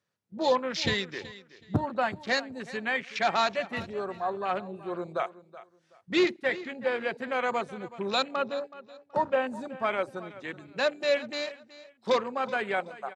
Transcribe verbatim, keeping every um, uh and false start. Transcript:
Bu onun şeyidir. Buradan kendisine şehadet ediyorum Allah'ın huzurunda. Bir tek gün devletin arabasını kullanmadı. O benzin parasını cebinden verdi. Koruma da yanına.